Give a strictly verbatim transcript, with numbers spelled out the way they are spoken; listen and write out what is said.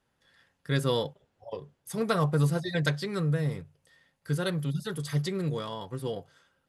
그래서 어, 성당 앞에서 사진을 딱 찍는데 그 사람이 좀 사진을 또 잘 찍는 거야. 그래서